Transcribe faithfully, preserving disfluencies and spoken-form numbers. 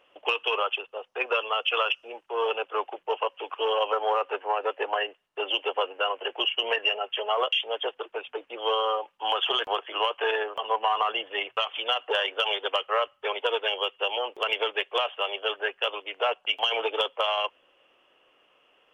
bucurător acest aspect, dar în același timp ne preocupă faptul că avem o rată de formalitate mai scăzută față de anul trecut, sub media națională, și în această perspectivă măsurile vor fi luate în urma analizei rafinate a examenului de bacalaureat pe unitate de învățământ, la nivel de clasă, la nivel de cadru didactic, mai mult decât a